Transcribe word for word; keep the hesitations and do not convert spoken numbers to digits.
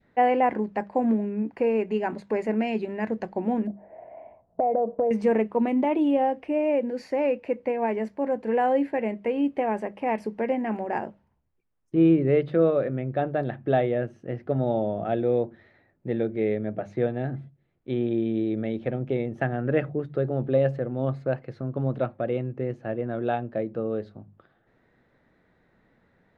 de la ruta común, que digamos puede ser Medellín una ruta común. Pero pues yo recomendaría que, no sé, que te vayas por otro lado diferente y te vas a quedar súper enamorado. Sí, de hecho, eh, me encantan las playas, es como algo de lo que me apasiona. Y me dijeron que en San Andrés justo hay como playas hermosas que son como transparentes, arena blanca y todo eso.